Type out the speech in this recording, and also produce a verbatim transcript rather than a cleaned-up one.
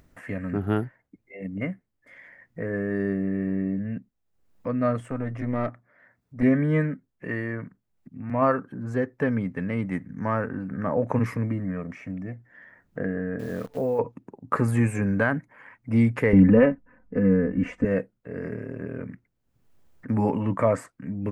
Hı mafyanın hı. yeğeni. Ee, ondan sonracıma Damien e, Marzette miydi? Neydi? Mar, na- okunuşunu bilmiyorum şimdi. Ee, o kız yüzünden D K ile e, işte e, bu Lucas